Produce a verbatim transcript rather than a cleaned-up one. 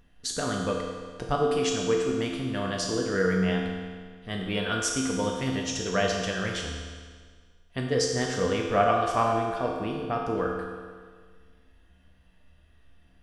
spelling book, the publication of which would make him known as a literary man, and be an unspeakable advantage to the rising generation. And this naturally brought on the following colloquy about the work.